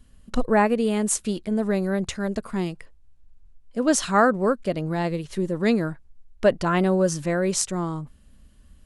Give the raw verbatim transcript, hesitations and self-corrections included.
put Raggedy Ann's feet in the wringer and turned the crank. It was hard work getting Raggedy through the wringer, but Dinah was very strong.